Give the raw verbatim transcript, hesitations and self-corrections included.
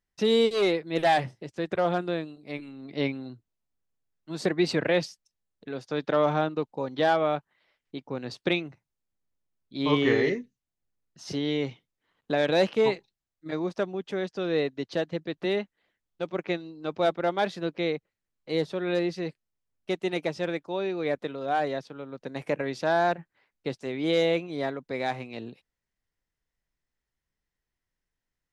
Sí, mira, estoy trabajando en, en, en un servicio REST. Lo estoy trabajando con Java y con Spring. Ok. Y sí, la verdad es O- que me gusta mucho esto de, de ChatGPT, no porque no pueda programar, sino que eh, solo le dices qué tiene que hacer de código, ya te lo da, ya solo lo tenés que revisar, que esté bien y ya lo pegas en el,